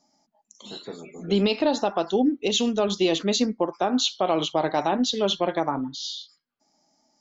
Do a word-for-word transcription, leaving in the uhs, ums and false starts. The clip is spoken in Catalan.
Dimecres de Patum és un dels dies més importants per als berguedans i les berguedanes.